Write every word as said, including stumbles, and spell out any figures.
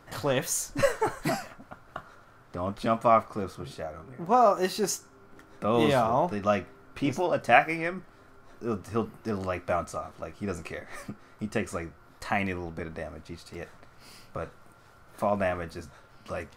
Cliffs. Don't jump off cliffs with Shadowmere. Well, it's just those. You know, they, like people attacking him. It'll, he'll it'll like bounce off. Like he doesn't care. He takes like tiny little bit of damage each hit, but fall damage is like